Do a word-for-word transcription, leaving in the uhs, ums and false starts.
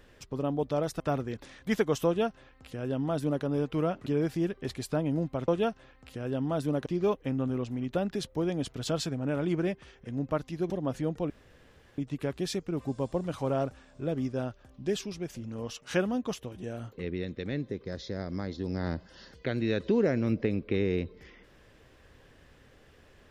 podrán votar hasta tarde. Dice Costoya que haya más de una candidatura quiere decir es que están en un partido, que haya más de un partido en donde los militantes pueden expresarse de manera libre en un partido de formación política que se preocupa por mejorar la vida de sus vecinos. Germán Costoya. Evidentemente que haya máis dunha candidatura non ten que